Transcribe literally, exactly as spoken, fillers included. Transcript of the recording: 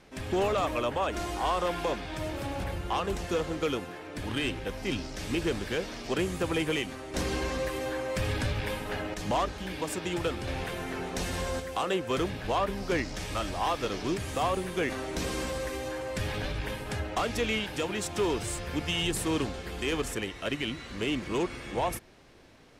கோலாகலமாய் ஆரம்பம். அனைத்து ரகங்களும் ஒரே இடத்தில் மிக மிக குறைந்த விலைகளில், பார்க்கிங் வசதியுடன். அனைவரும் வாருங்கள், நல்ல ஆதரவு தாருங்கள். அஞ்சலி ஜவுளி ஸ்டோர்ஸ் புதிய ஷோரூம், தேவர் சிலை அருகில், மெயின் ரோட், வாஸ்.